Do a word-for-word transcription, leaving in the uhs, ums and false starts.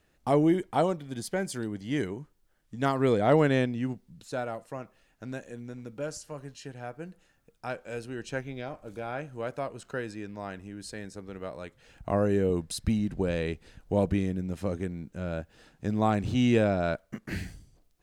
I we I went to the dispensary with you. Not really. I went in. You sat out front, and the, and then the best fucking shit happened. I, as we were checking out, a guy who I thought was crazy in line, he was saying something about like R E O Speedway while being in the fucking uh, in line. He uh,